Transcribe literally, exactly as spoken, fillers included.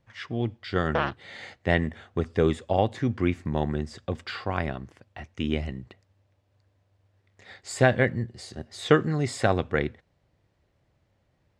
actual journey than with those all too brief moments of triumph at the end. Certain, certainly celebrate